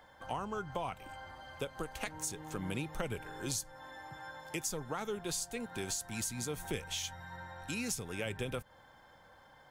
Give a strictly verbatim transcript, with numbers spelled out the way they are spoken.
armored body that protects it from many predators. It's a rather distinctive species of fish, easily identified